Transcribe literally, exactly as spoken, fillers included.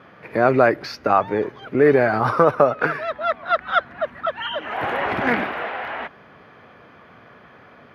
And I'm like, stop it. Lay down.